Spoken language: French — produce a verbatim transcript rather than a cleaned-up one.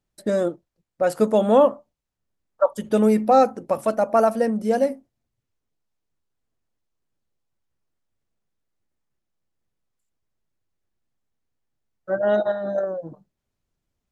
que, parce que pour moi, alors, tu te t'ennuies pas, t- parfois t'as pas la flemme d'y aller. Ah,